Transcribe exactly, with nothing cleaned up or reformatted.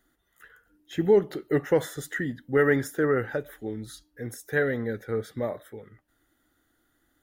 She walked across the street wearing stereo headphones and staring at her smartphone.